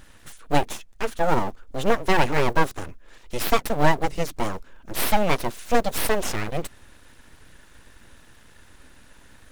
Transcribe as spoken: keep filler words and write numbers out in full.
which, after all, was not very high above them, he set to work with his bill and soon let a flood of sunshine into